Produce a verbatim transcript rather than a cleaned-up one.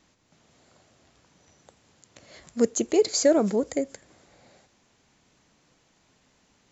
вот теперь все работает